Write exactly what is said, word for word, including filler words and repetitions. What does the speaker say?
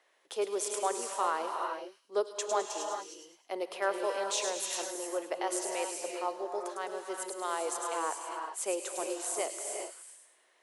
Kid was twenty-five, looked twenty, and a careful insurance company would have estimated the probable time of his demise at, say, twenty-six.